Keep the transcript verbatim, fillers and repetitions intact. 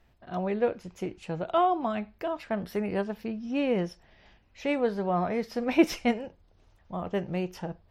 And we looked at each other. Oh my gosh, we hadn't seen each other for years. She was the one I used to meet in, well, I didn't meet her.